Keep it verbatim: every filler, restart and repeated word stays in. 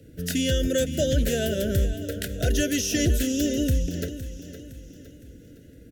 تیم رفایم هر جا بیشی تو